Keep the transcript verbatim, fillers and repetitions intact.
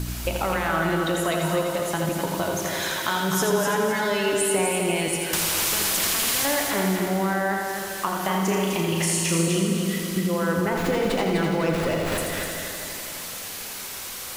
around and just like hope that some people close. Um, so what I'm really saying is and more authentic and extreme your message and your voice is.